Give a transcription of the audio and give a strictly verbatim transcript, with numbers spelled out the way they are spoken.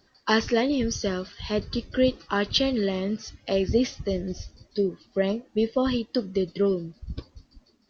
Aslan himself had decreed Archenland's existence to Frank before he took the throne.